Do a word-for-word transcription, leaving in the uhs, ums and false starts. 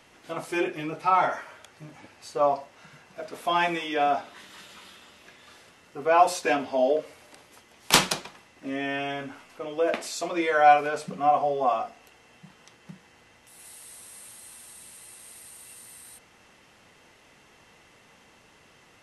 kind of fit it in the tire. So I have to find the uh, the valve stem hole, and I'm going to let some of the air out of this, but not a whole lot.